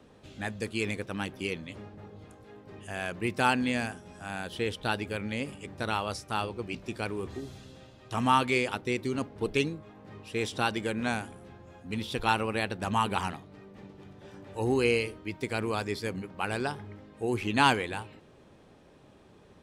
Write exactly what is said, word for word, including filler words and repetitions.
නැද්ද කියන එක තමයි තියෙන්නේ. බ්‍රිතාන්‍ය ශ්‍රේෂ්ඨාධිකරණයේ එක්තරා අවස්ථාවක විත්තිකරුවෙකු තමාගේ අතේ තියුණ පොතෙන් ශ්‍රේෂ්ඨාධිකරණ විනිශ්චයකාරවරයාට දමා ගහනවා. ඔහු ඒ විත්තිකරුවා දෙස බලලා ඔහු hina වෙලා